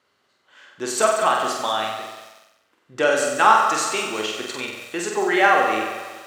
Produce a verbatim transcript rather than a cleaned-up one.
The subconscious mind does not distinguish between physical reality